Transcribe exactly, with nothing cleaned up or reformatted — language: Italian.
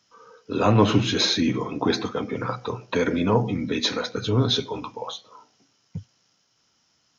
L'anno successivo, in questo campionato, terminò invece la stagione al secondo posto.